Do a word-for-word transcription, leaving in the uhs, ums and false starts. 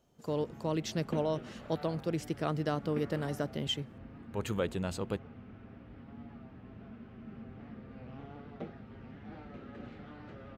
Koaličné kolo o tom, ktorý z tých kandidátov je ten najzdatnejší. Počúvajte nás opäť.